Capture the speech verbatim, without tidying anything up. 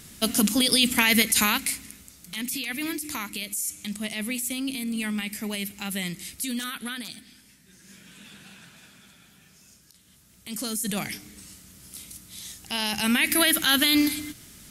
A completely private talk. Empty everyone's pockets and put everything in your microwave oven. Do not run it. And close the door. Uh, a microwave oven